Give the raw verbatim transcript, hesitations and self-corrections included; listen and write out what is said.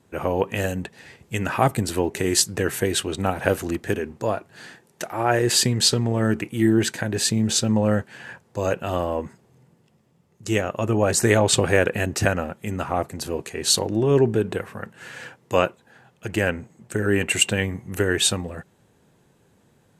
Idaho, and in the Hopkinsville case, their face was not heavily pitted, but the eyes seem similar, the ears kind of seem similar, but um, yeah, otherwise they also had antenna in the Hopkinsville case, so a little bit different, but again, very interesting, very similar.